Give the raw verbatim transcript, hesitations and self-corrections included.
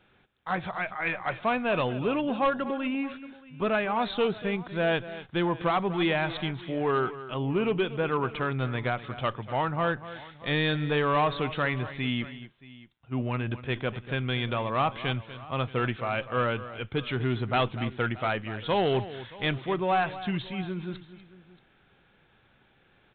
I, I, I find that a little hard to believe, but I also think that they were probably asking for a little bit better return than they got for Tucker Barnhart, and they were also trying to see who wanted to pick up a ten million dollars option on a thirty-five or a, a pitcher who's about to be thirty-five years old, and for the last two seasons is